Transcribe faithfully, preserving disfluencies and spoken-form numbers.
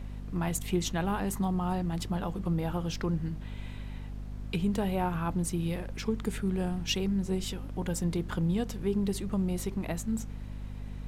meist viel schneller als normal, manchmal auch über mehrere Stunden. Hinterher haben sie Schuldgefühle, schämen sich oder sind deprimiert wegen des übermäßigen Essens.